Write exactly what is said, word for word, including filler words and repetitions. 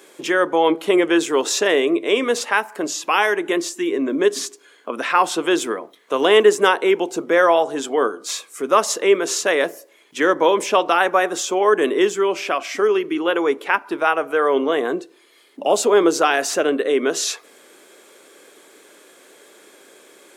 Jeroboam king of Israel, saying, Amos hath conspired against thee in the midst of the house of Israel. The land is not able to bear all his words. For thus Amos saith, Jeroboam shall die by the sword, and Israel shall surely be led away captive out of their own land. Also Amaziah said unto Amos,